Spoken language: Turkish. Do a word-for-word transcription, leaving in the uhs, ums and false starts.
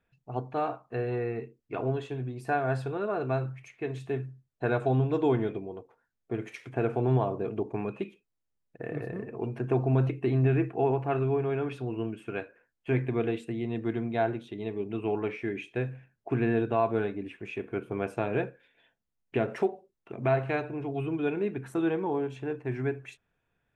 Hatta eee, ya onun şimdi bilgisayar versiyonları vardı. Ben küçükken işte telefonumda da oynuyordum onu. Böyle küçük bir telefonum vardı dokunmatik. Hı hı. Eee o da dokunmatik de indirip o, o tarz bir oyun oynamıştım uzun bir süre. Sürekli böyle işte yeni bölüm geldikçe yeni bölümde zorlaşıyor işte. Kuleleri daha böyle gelişmiş yapıyorsun vesaire. Ya çok belki hayatımın çok uzun bir dönemi değil bir kısa dönemi o şeyleri tecrübe etmiştim.